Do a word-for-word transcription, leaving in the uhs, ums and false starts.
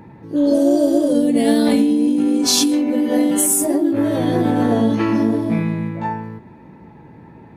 ونعيش بلا سماح.